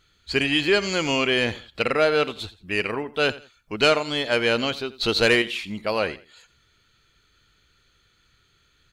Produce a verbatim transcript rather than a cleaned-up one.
Средиземное море, траверс Бейрута, ударный авианосец «Цесаревич Николай».